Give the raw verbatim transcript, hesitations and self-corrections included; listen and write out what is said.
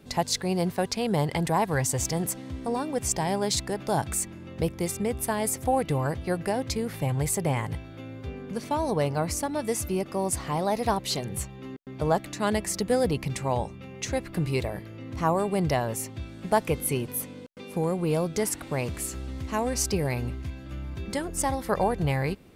Touchscreen infotainment and driver assistance, along with stylish good looks, make this midsize four-door your go-to family sedan. The following are some of this vehicle's highlighted options: electronic stability control, trip computer, power windows, bucket seats, four-wheel disc brakes, power steering. Don't settle for ordinary.